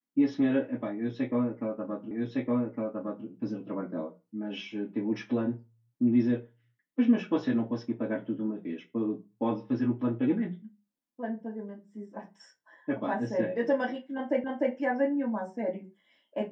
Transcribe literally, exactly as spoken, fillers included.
E a senhora, epá, eu sei que ela, que ela estava a, tra- eu sei que ela, que ela estava a tra- fazer o trabalho dela, mas eh, teve o desplante de me dizer, pois, mas se você não conseguir pagar tudo de uma vez, po- pode fazer o plano de pagamento. Plano de pagamentos, exato. Epá, Opá, a a sério. Eu sério. estou-me a rir que não tem, não tem piada nenhuma, a sério.